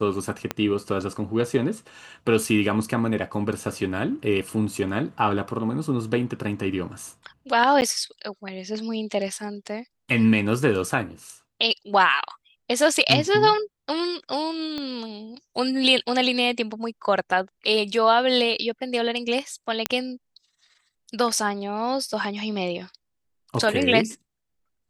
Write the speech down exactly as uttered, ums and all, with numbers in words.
todos los adjetivos, todas las conjugaciones, pero sí digamos que a manera conversacional, eh, funcional, habla por lo menos unos veinte treinta idiomas Wow, eso es, eh, bueno, eso es muy interesante. en menos de dos años. Eh, wow, eso sí, eso es Ujú. un, un, un, un li- una línea de tiempo muy corta. Eh, yo hablé, yo aprendí a hablar inglés, ponle que en dos años, dos años y medio, Ok, solo inglés.